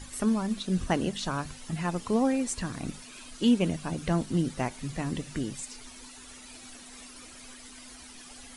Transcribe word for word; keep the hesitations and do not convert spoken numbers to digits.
some lunch and plenty of shot, and have a glorious time, even if I don't meet that confounded beast.